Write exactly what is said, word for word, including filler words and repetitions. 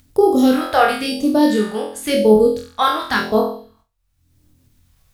କୁ ଘରୁ ତଡ଼ି ଦେଇଥିବା ଯୋଗୁଁ ସେ ବହୁତ ଅନୁତାପ